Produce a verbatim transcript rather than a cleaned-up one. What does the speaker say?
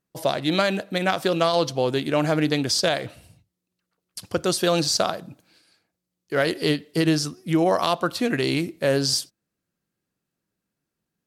You might, may not feel knowledgeable, that you don't have anything to say. Put those feelings aside, right? It, it is your opportunity as